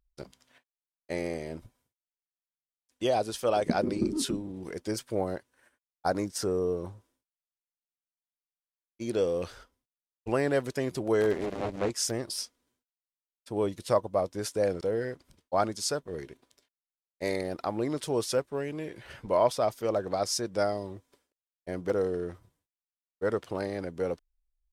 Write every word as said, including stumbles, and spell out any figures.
And yeah, I just feel like I need to, at this point, I need to either blend everything to where it makes sense, to where you can talk about this, that, and the third, or I need to separate it. And I'm leaning towards separating it, but also I feel like if I sit down and better, better plan and better